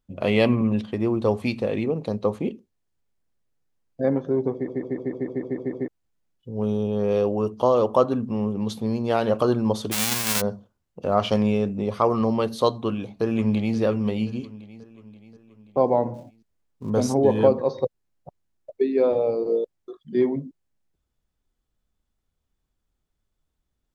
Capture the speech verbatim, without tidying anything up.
ايام الخديوي توفيق تقريبا، كان توفيق. ايام خليل توفيق في في في في في في في في و- وقا- وقاد المسلمين، يعني قاد المصريين آه، عشان ي- يحاولوا ان هم يتصدوا للاحتلال الانجليزي قبل ما يجي. طبعا. كان بس هو قائد اصلا الشعبيه الخديوي.